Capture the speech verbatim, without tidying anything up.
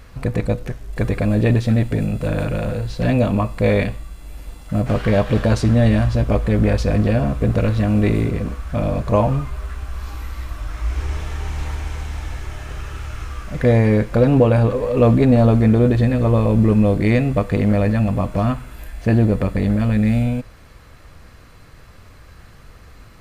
ketika ketikkan aja di sini Pinterest. Saya nggak pakai nggak pakai aplikasinya ya, saya pakai biasa aja Pinterest yang di uh, Chrome. Oke, kalian boleh login ya, login dulu di sini. Kalau belum login, pakai email aja nggak apa-apa. Saya juga pakai email ini.